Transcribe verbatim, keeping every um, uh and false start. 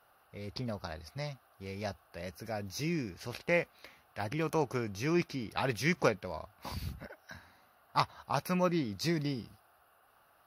えー、昨日からですね、やったやつがじゅう、そして、ラジオトークじゅういち、あれじゅういっこやったわ。あ、あつ森じゅうに、